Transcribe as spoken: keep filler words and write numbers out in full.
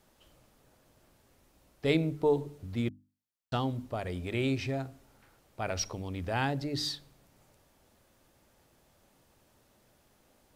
Tempo de oração para a igreja, para as comunidades.